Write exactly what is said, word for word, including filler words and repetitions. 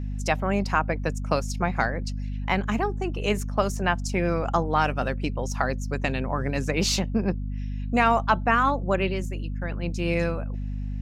It's definitely a topic that's close to my heart, and I don't think is close enough to a lot of other people's hearts within an organization. Now, about what it is that you currently do,